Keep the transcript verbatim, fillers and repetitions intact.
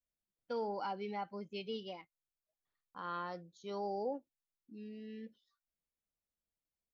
तो अभी मैं पूछती हूँ, ठीक है। आ, जो हम्म,